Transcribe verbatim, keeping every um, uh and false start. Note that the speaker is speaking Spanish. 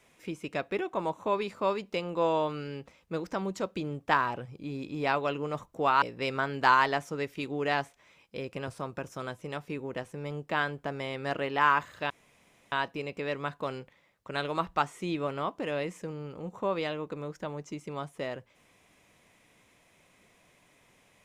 física, pero como hobby, hobby tengo, me gusta mucho pintar y, y hago algunos cuadros de mandalas o de figuras eh, que no son personas, sino figuras. Me encanta, me, me relaja, tiene que ver más con, con algo más pasivo, ¿no? Pero es un, un hobby, algo que me gusta muchísimo hacer.